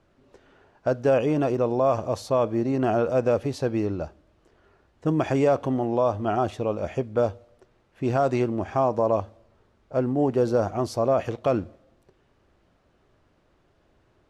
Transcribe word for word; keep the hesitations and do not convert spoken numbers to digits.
الداعين إلى الله الصابرين على الأذى في سبيل الله. ثم حياكم الله معاشر الأحبة في هذه المحاضرة الموجزة عن صلاح القلب.